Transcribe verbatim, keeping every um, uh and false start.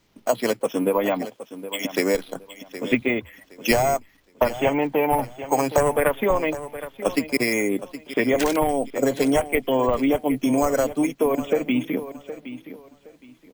hacia la estación de Bayamón y viceversa. Así que ya parcialmente hemos comenzado operaciones, así que sería bueno reseñar que todavía continúa gratuito el servicio.